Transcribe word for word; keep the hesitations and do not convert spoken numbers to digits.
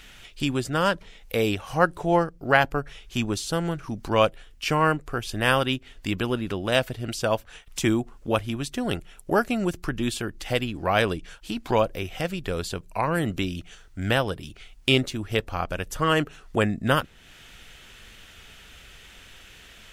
He was not a hardcore rapper. He was someone who brought charm, personality, the ability to laugh at himself to what he was doing. Working with producer Teddy Riley, he brought a heavy dose of R and B melody into hip-hop at a time when not